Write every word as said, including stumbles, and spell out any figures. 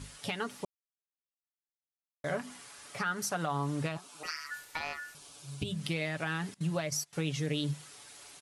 cannot fly comes along bigger U S Treasury